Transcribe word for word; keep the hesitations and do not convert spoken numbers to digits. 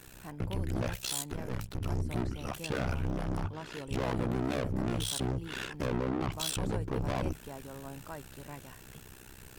Hän kohotti vastaan ja katsaukseen kertoa, lasi oli täynnä, eikä liikkunut, vaan osoittivat hetkeä, jolloin kaikki räjähti.